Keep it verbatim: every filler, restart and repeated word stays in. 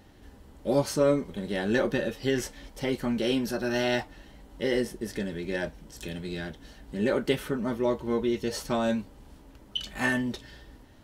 Awesome. We're going to get a little bit of his take on games out of there. It is it's going to be good. It's going to be good. A little different my vlog will be this time. And